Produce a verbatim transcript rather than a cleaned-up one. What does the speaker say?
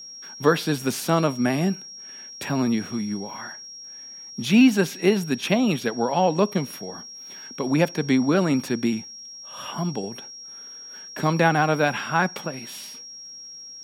versus the Son of Man telling you who you are. Jesus is the change that we're all looking for, but we have to be willing to be humbled, come down out of that high place